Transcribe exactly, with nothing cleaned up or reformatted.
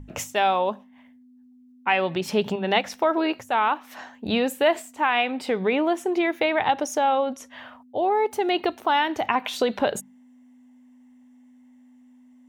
So I will be taking the next four weeks off. Use this time to re-listen to your favorite episodes or to make a plan to actually put